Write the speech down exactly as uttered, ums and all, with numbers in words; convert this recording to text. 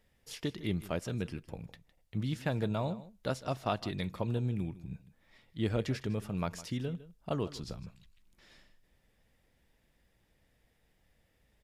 steht ebenfalls im Mittelpunkt. Inwiefern genau, das erfahrt ihr in den kommenden Minuten. Ihr hört die Stimme von Max Thiele. Hallo zusammen.